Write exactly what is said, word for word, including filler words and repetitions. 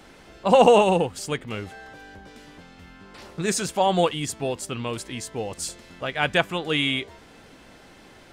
Oh, slick move. This is far more esports than most esports. Like, I definitely...